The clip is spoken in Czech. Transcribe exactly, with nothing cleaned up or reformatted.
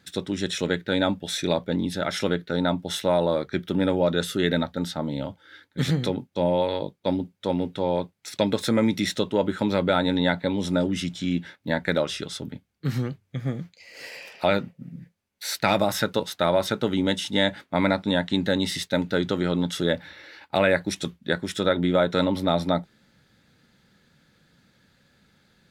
jistotu, že člověk, který nám posílá peníze a člověk, který nám poslal kryptoměnovou adresu, jede na ten samý. Jo. Takže to, to, tomu, tomu to, v tomto chceme mít jistotu, abychom zabránili nějakému zneužití nějaké další osoby. Uh-huh, uh-huh. Ale stává se to, stává se to výjimečně, máme na to nějaký interní systém, který to vyhodnocuje, ale jak už to, jak už to tak bývá, je to jenom z náznak.